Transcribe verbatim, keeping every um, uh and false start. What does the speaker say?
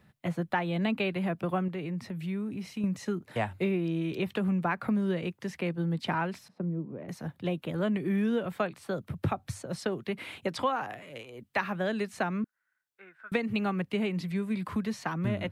Altså, Diana gav det her berømte interview i sin tid, ja. øh, efter hun var kommet ud af ægteskabet med Charles, som jo altså lagde gaderne øde, og folk sad på pubs og så det. Jeg tror, øh, der har været lidt samme øh, forventning om, at det her interview ville kunne det samme, mm. at